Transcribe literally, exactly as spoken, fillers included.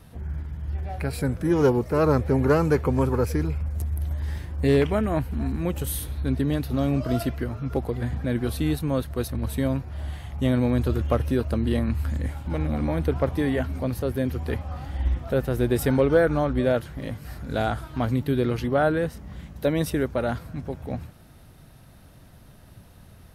¿Qué has sentido debutar ante un grande como es Brasil? Eh, bueno, muchos sentimientos, ¿no? En un principio un poco de nerviosismo, después emoción, y en el momento del partido también, eh, bueno, en el momento del partido ya, cuando estás dentro te tratas de desenvolver, no olvidar eh, la magnitud de los rivales, también sirve para un poco